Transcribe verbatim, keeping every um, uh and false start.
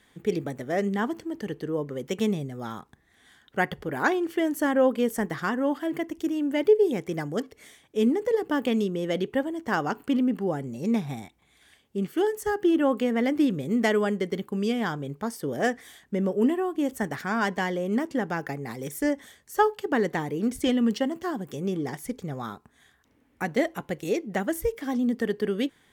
පිළිබඳව නවතම තොරතුරු ඔබ වෙත ගෙනෙනවා. රටපුරා ඉන්ෆ්ලුවෙන්සා රෝගය සඳහා රෝහල්ගත කිරීම වැඩි වී ඇති නමුත් එන්නත ලබා ගැනීමේ වැඩි ප්‍රවණතාවක් පිළිඹුවන්නේ නැහැ. ඉන්ෆ්ලුවෙන්සා බී රෝගය වැළඳීමෙන් දරුවන් දෙදෙනෙකු මිය යාමෙන් පසුව මෙම උණ රෝගය සඳහා අදාළ එන්නත් ලබා ගන්නා ලෙස සෞඛ්‍ය බලධාරීන් සියලුම ජනතාවගෙන් ඉල්ලා සිටිනවා. අද අපගේ දවසේ කාලීන තොරතුරු